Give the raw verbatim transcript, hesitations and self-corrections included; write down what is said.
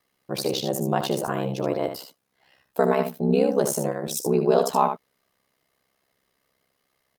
conversation as much as I enjoyed it. For my new listeners, we will talk